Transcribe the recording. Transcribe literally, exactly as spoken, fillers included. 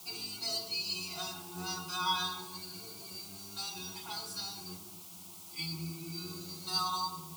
الذي أذهب عنا الحزن إن رب